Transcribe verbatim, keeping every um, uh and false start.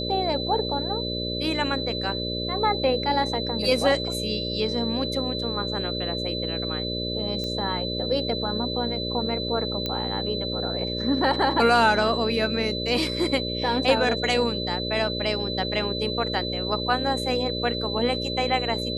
Sí, de puerco, ¿no? Sí, la manteca. La manteca la sacan Y del eso, puerco. sí, y eso es mucho, mucho más sano que el aceite normal. Exacto, viste, podemos poner, comer puerco para la vida por haber. Claro, obviamente. Tan Ey, pero sabroso. pregunta, pero pregunta, pregunta importante. Vos cuando hacéis el puerco, vos le quitáis la grasita